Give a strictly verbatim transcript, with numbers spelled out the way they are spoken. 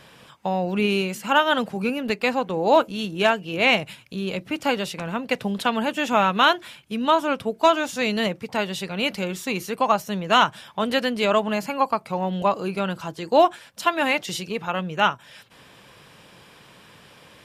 어, 우리 사랑하는 고객님들께서도 이 이야기에 이 에피타이저 시간에 함께 동참을 해주셔야만 입맛을 돋궈줄 수 있는 에피타이저 시간이 될 수 있을 것 같습니다. 언제든지 여러분의 생각과 경험과 의견을 가지고 참여해 주시기 바랍니다.